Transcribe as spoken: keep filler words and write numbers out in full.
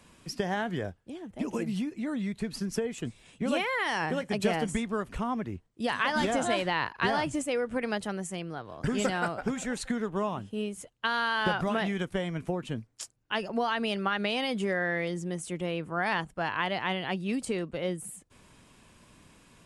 Nice to have you. Yeah, thank you. you. You're a YouTube sensation. You're yeah, like, you're like the I Justin guess. Bieber of comedy. Yeah, I like yeah. to say that. I yeah. like to say we're pretty much on the same level. Who's, you know, who's your Scooter Braun? He's uh, that brought my, you to fame and fortune. I well, I mean, my manager is Mister Dave Rath, but I, I, I YouTube is